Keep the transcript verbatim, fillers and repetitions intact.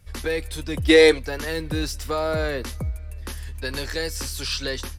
Back to the game, dein Ende ist weit. Deine Rest ist so schlecht,